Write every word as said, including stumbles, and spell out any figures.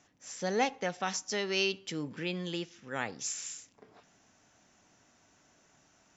select the fastest way to Greenleaf Rise.